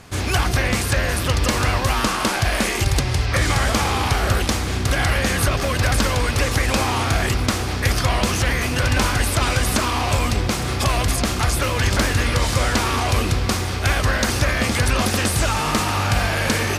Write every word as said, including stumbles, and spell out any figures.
Nothing seems to turn right. In my heart, there is a void that's growing deep and wide. It grows in the night, silent sound. Hopes are slowly fading, look around. Everything is lost inside.